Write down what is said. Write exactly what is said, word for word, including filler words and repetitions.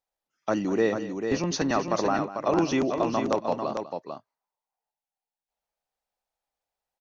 El llorer és un senyal parlant al·lusiu al nom del poble.